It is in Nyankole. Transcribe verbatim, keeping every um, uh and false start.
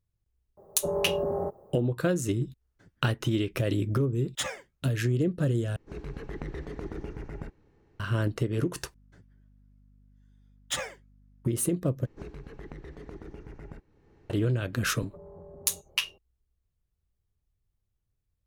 Omukazi ataire karigobe ajwaire empare ya aha ntebe erikutukura akwitse empapura ariyo nagashoma.